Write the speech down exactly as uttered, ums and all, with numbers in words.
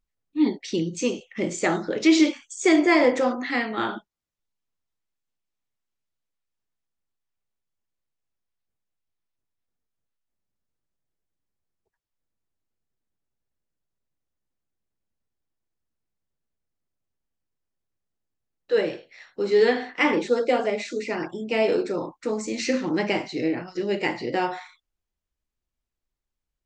很平静，很祥和。这是现在的状态吗？对，我觉得按理说吊在树上应该有一种重心失衡的感觉，然后就会感觉到